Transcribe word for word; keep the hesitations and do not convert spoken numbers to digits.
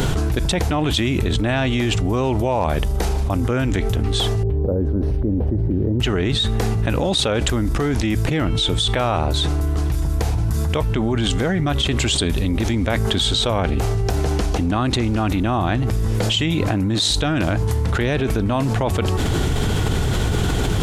The technology is now used worldwide on burn victims, those with skin tissue injuries, and also to improve the appearance of scars. Doctor Wood is very much interested in giving back to society. In nineteen ninety-nine, she and Miz Stoner created the non-profit